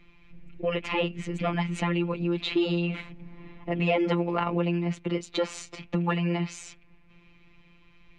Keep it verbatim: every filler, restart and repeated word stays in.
all it takes is not necessarily what you achieve at the end of all that willingness, but it's just the willingness